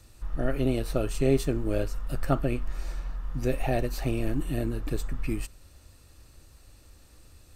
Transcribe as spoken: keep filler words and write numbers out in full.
or any association with a company that had its hand in the distribution.